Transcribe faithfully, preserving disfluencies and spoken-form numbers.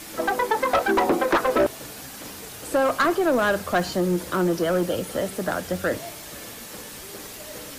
So I get a lot of questions on a daily basis about different